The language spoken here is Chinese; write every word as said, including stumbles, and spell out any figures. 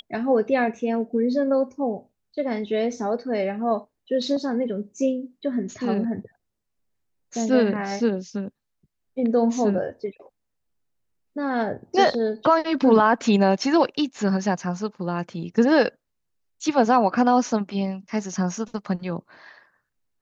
然后我第二天浑身都痛，就感觉小腿，然后就是身上那种筋就很疼是很疼，感觉是还是是运动后是。的这种。那就那是关于普嗯拉提呢？其实我一直很想尝试普拉提，可是基本上我看到身边开始尝试的朋友，